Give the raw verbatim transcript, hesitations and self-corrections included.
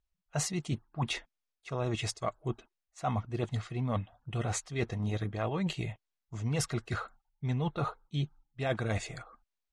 осветить путь человечества от самых древних времен до расцвета нейробиологии в нескольких минутах и биографиях.